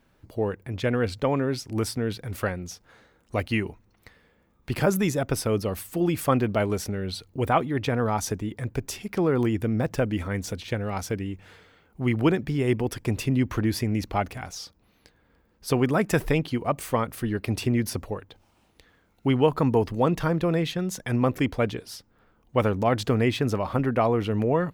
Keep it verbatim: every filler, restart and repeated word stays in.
support, and generous donors, listeners, and friends like you. Because these episodes are fully funded by listeners, without your generosity, and particularly the meta behind such generosity, we wouldn't be able to continue producing these podcasts. So we'd like to thank you upfront for your continued support. We welcome both one-time donations and monthly pledges, whether large donations of one hundred dollars or more